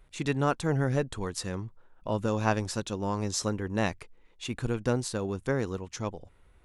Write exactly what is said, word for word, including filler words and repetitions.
She did not turn her head towards him, although having such a long and slender neck, she could have done so with very little trouble.